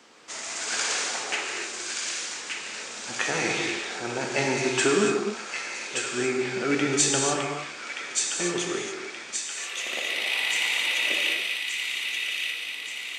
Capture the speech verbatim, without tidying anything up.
Okay, and that ends the tour of the Odeon Cinema, Aylesbury.